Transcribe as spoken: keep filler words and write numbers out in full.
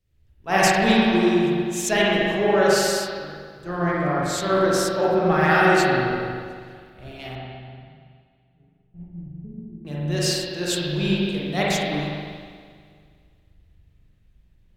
Last week we sang the chorus during our service, Open My Eyes, and in this, this week and next week,